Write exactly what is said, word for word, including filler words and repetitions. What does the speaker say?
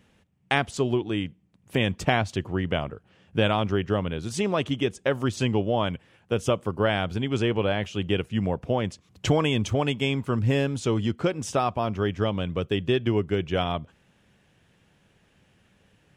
absolutely fantastic rebounder that Andre Drummond is. It seemed like he gets every single one that's up for grabs, and he was able to actually get a few more points. twenty and twenty game from him, so you couldn't stop Andre Drummond, but they did do a good job